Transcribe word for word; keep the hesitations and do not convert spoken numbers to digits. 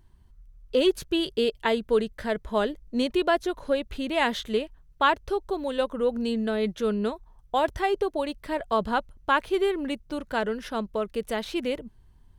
HPAI পরীক্ষার ফল নেতিবাচক হয়ে ফিরে আসলে পার্থক্যমূলক রোগ নির্ণয়ের জন্য অর্থায়িত পরীক্ষার অভাব পাখিদের মৃত্যুর কারণ সম্পর্কে চাষীদের